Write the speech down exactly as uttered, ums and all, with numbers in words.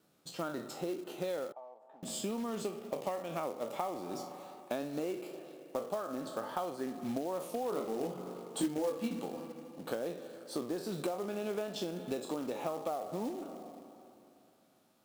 is trying to take care of consumers of apartment ho- of houses and make apartments or housing more affordable to more people. Okay? So this is government intervention that's going to help out whom?